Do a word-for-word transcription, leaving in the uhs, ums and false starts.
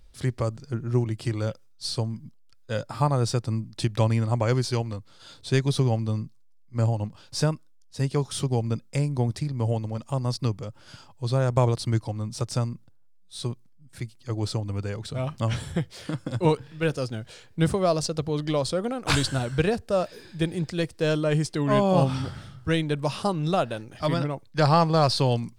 flippad, rolig kille som eh, han hade sett den typ dagen innan. Han bara, jag vill se om den. Så jag gick och såg om den med honom. Sen, sen gick jag och såg om den en gång till med honom och en annan snubbe. Och så har jag babblat så mycket om den så att sen så fick jag gå och se om det med dig också. Ja. Ja. Och berätta oss nu. Nu får vi alla sätta på oss glasögonen och lyssna här. Berätta den intellektuella historien oh. om Braindead. Vad handlar den filmen ja, om? Det handlar alltså om